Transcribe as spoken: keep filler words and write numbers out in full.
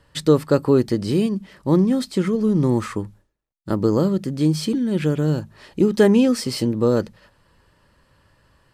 что в какой-то день он нес тяжелую ношу, а была в этот день сильная жара, и утомился Синдбад.